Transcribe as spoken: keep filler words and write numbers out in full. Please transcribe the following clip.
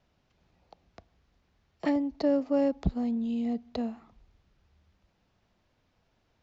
нтв планета